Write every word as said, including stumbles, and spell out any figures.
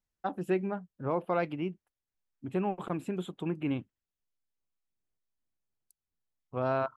في سيجما اللي هو الفرع الجديد مئتين وخمسين ب ستمائة جنيه.